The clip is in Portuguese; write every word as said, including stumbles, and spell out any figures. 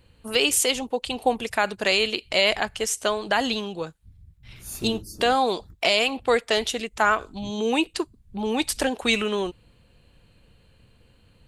talvez seja um pouquinho complicado para ele é a questão da língua. Sim, sim. Então, é importante ele estar muito, muito tranquilo no